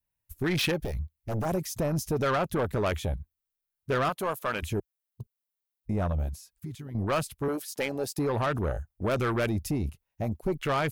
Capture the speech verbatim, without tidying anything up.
free shipping, and that extends to their outdoor collection. Their outdoor furniture, the Elements, featuring rust-proof stainless steel hardware, weather-ready teak, and quick-dry